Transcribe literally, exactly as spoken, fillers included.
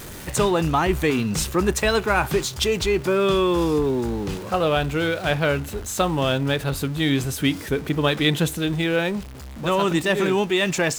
It's all in my veins. From The Telegraph, it's J J Bull. Hello, Andrew. I heard someone might have some news this week that people might be interested in hearing. What's no, they definitely won't be interested.